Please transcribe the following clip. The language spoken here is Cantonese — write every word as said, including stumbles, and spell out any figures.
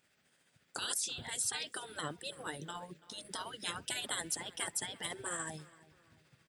嗰次喺西貢南邊圍路見到有雞蛋仔格仔餅賣